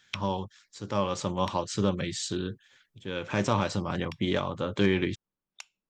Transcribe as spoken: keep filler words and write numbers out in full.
然后吃到了什么好吃的美食，我觉得拍照还是蛮有必要的，对于旅